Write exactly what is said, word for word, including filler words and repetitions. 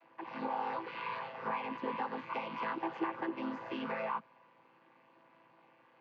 Walk right into the double stage jump. It's not something you see very often.